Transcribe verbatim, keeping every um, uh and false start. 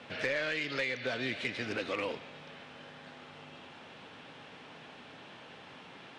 தேவையில்லை என்று அறிவிக்கை செய்திருக்கிறோம்.